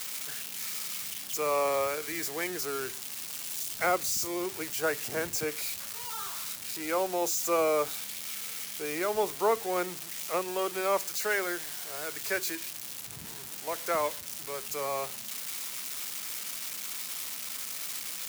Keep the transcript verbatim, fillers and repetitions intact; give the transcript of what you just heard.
Uh, these wings are absolutely gigantic. He almost, uh, he almost broke one unloading it off the trailer. I had to catch it. Lucked out, but uh,